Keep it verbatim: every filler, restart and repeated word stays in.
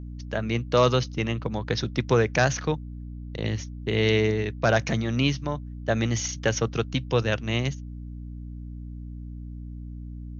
también todos tienen como que su tipo de casco. Este, para cañonismo también necesitas otro tipo de arnés.